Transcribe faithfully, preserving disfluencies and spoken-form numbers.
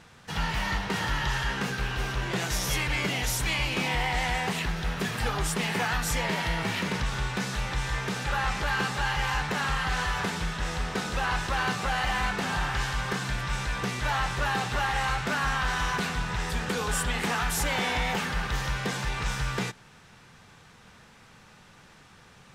Siebie nie śmieję, tylko uśmiecham się. Ba, ba, ba, ba. Ba, ba, ba, ba. Ba, ba, ba, ba. Tylko uśmiecham się.